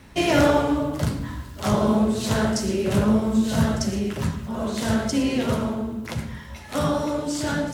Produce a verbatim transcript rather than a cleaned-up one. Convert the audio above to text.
Om Shanti, Om Shanti, Om Shanti, Om.